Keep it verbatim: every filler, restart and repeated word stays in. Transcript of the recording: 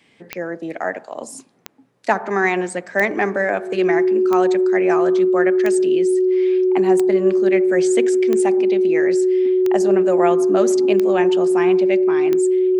peer-reviewed articles. Doctor Moran is a current member of the American College of Cardiology Board of Trustees and has been included for six consecutive years as one of the world's most influential scientific minds